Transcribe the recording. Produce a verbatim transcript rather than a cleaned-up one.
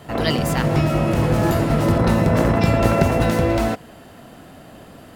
naturaleza.